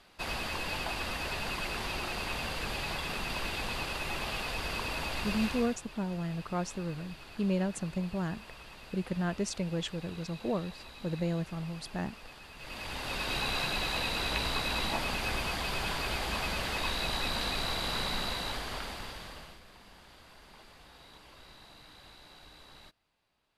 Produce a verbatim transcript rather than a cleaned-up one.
Moving towards the plow line across the river, he made out something black, but he could not distinguish whether it was a horse or the bailiff on horseback.